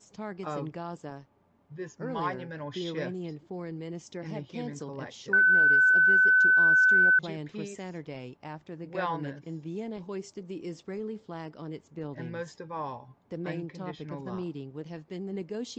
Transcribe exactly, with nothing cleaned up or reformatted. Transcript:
targets in Gaza. This Earlier, monumental the shift Iranian foreign minister had cancelled at short notice a visit to Austria planned for Saturday after the government in Vienna hoisted the Israeli flag on its buildings. And most of all, the main topic of the meeting would have been the negotiations